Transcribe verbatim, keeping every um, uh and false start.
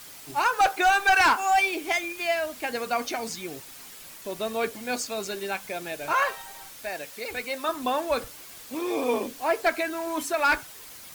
Ah, uma câmera! Oi, hello! Cadê? Vou dar um tchauzinho. Tô dando oi pros meus fãs ali na câmera. Ah! Pera, que? Peguei mamão aqui. Ai, tá caindo, sei lá.